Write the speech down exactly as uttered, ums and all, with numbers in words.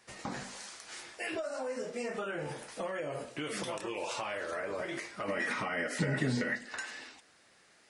And by the way, the peanut butter and Oreo. Do it from a little higher. I like I like high effect.